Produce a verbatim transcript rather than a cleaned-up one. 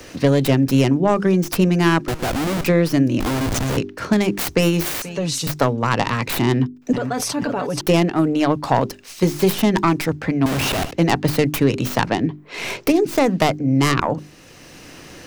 VillageMD and Walgreens teaming up. We've got mergers in the on-site clinic space. There's just a lot of action. But let's talk about what Dan O'Neill called physician entrepreneurship in episode two eighty-seven. Dan said that now